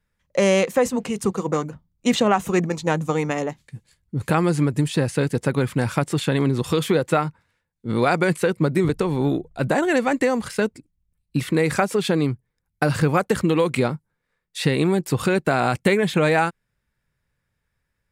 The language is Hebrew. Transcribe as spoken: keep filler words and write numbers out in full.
פייסבוק היא צוקרברג. אי אפשר להפריד בין שני הדברים האלה. וכמה זה מדהים שהסרט יצא כבר לפני אחת עשרה שנים, אני זוכר שהוא יצא, והוא היה באמת סרט מדהים וטוב, והוא עדיין רלוונטי היום, סרט לפני אחת עשרה שנים, על חברת טכנולוגיה, שאם את זוכרת, הטגנה שלו היה,